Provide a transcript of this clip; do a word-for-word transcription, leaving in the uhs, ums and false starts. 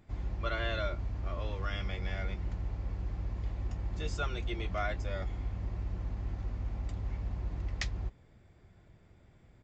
But I had a, a old Ram McNally. Just something to get me by till